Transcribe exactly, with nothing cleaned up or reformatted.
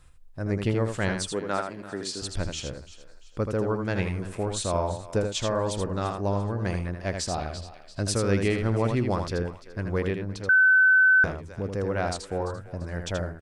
and the King of France would not increase his pension. But there were many who foresaw that Charles would not long remain in exile, and so they gave him what he wanted and waited until what they would ask for in their turn.